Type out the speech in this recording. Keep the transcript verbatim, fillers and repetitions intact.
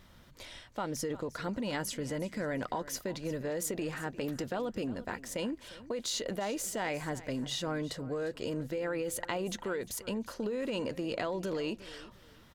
Pharmaceutical company AstraZeneca and Oxford University have been developing the vaccine, which they say has been shown to work in various age groups, including the elderly.